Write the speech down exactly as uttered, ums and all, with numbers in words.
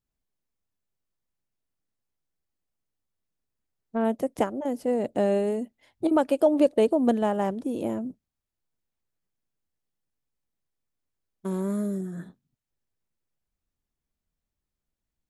À, chắc chắn là chứ. Ừ. Nhưng mà cái công việc đấy của mình là làm gì em? À.